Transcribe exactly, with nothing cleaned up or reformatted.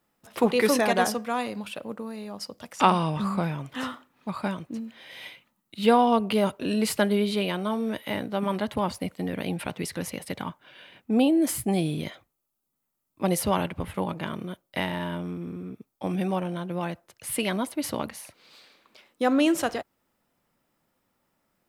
Fokus det funkade så bra i morse och då är jag så tacksam. Ja, ah, vad skönt. Mm. Vad skönt. Mm. Jag lyssnade ju igenom de andra två avsnitten nu då, inför att vi skulle ses idag. Minns ni vad ni svarade på frågan eh, om hur morgonen hade varit senast vi sågs? Jag minns att jag